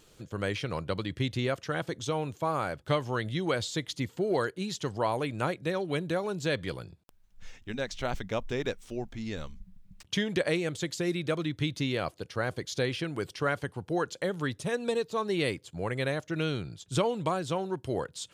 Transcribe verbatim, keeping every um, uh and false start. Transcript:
Information on W P T F Traffic Zone five, covering U S sixty-four east of Raleigh, Knightdale, Wendell, and Zebulon. Your next traffic update at four p m Tune to A M six eighty W P T F, the traffic station with traffic reports every ten minutes on the eights, morning and afternoons. Zone by zone reports.